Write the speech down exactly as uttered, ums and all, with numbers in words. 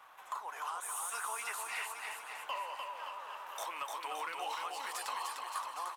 これはすごいですね。こんなこと俺も初めてだ。